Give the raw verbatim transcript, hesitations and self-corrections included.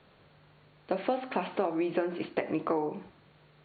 The first cluster of reasons is technical.